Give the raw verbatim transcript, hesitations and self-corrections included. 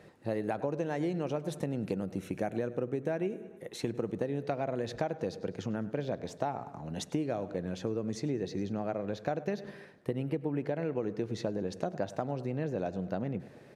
És a dir, d'acord amb la llei, nosaltres tenim que notificar-li al propietari. Si el propietari no t'agarra les cartes perquè és una empresa que està on estiga o que en el seu domicili decidís no agarrar les cartes, tenim que publicar en el boletí oficial de l'Estat. Gastamos diners de l'Ajuntament.